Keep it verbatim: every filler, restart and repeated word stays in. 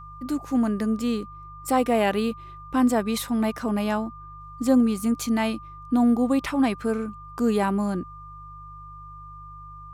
दुखु मोनदों दि जायगायारि पान्जाबी संनाय खावनायाव जों मिजिं थिनाय नंगुबै थावनायफोर गैयामोन।